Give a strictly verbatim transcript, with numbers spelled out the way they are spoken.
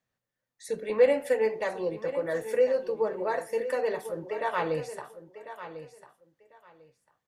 Su primer enfrentamiento con Alfredo tuvo lugar cerca de la frontera galesa.